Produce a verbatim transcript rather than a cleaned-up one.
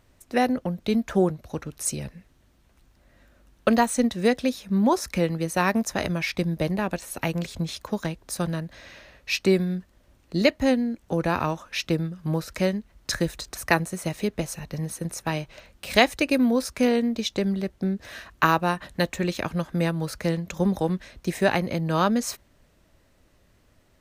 werden und den Ton produzieren. Und das sind wirklich Muskeln. Wir sagen zwar immer Stimmbänder, aber das ist eigentlich nicht korrekt, sondern Stimmlippen oder auch Stimmmuskeln trifft das Ganze sehr viel besser, denn es sind zwei kräftige Muskeln, die Stimmlippen, aber natürlich auch noch mehr Muskeln drumherum, die für ein enormes